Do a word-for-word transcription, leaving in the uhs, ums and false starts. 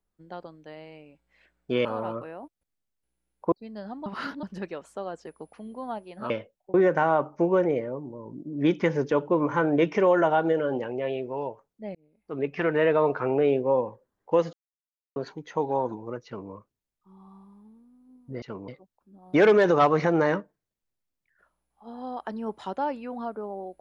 간다던데 예, 아, 하더라고요. 거, 저희는 한 번도 가본 적이 없어가지고 궁금하긴 아, 예. 하고. 거기가 다 부근이에요. 뭐, 밑에서 조금 한 몇 킬로 올라가면은 양양이고, 네. 또 몇 킬로 내려가면 강릉이고, 거기서 속초고, 뭐, 그렇죠, 뭐. 아, 네, 좀. 그렇구나. 여름에도 가보셨나요? 아, 아니요. 바다 이용하려고